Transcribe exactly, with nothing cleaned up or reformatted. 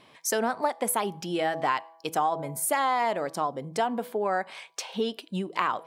So don't let this idea that it's all been said or it's all been done before take you out.